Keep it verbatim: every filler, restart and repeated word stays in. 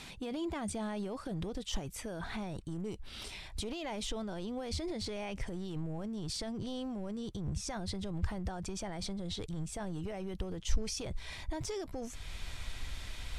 也令大家有很多的揣测和疑虑。举例来说呢，因为生成式 A I 可以模拟声音、模拟影像，甚至我们看到接下来生成式影像也越来越多的出现，那这个部分